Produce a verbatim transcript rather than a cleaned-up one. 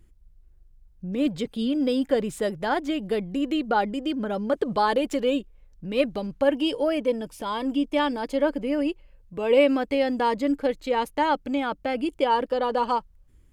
में जकीन नेईं करी सकदा जे गड्डी दी बाडी दी मरम्मत बारे च रेही! में बंपर गी होए दे नुकसान गी ध्याना च रखदे होई बड़े मते अंदाजन खर्चे आस्तै अपने आपै गी त्यार करा दा हा।